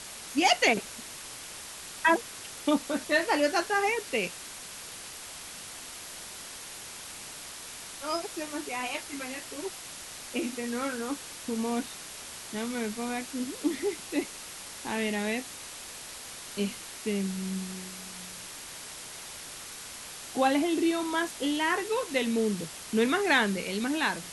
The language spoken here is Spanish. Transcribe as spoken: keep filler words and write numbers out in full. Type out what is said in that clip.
¿Siete? Ah, ¿dónde salió tanta gente? No, es demasiada gente, imagínate tú. Este, no, no, too much. No me pongo aquí. Este, a ver, a ver. Este. ¿Cuál es el río más largo del mundo? No el más grande, el más largo.